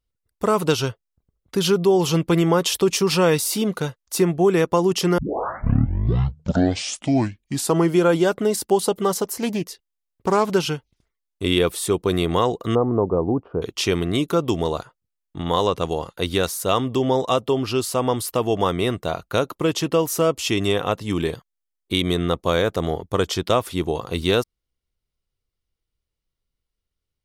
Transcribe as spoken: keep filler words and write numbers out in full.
Правда же? Ты же должен понимать, что чужая симка, тем более получена... Простой и самый вероятный способ нас отследить. Правда же? Я все понимал намного лучше, чем Ника думала. Мало того, я сам думал о том же самом с того момента, как прочитал сообщение от Юли. Именно поэтому, прочитав его, я...